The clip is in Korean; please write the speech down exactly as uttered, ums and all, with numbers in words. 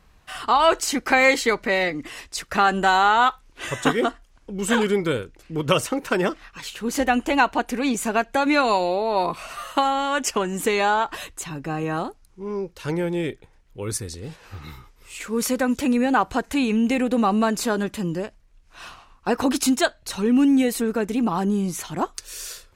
아, 축하해, 쇼팽. 축하한다. 갑자기? 무슨 일인데? 뭐 나 상 타냐? 아, 효세당탱 아파트로 이사 갔다며. 아, 전세야? 자가야? 음, 당연히 월세지. 효세당탱이면 아파트 임대료도 만만치 않을 텐데. 아, 거기 진짜 젊은 예술가들이 많이 살아?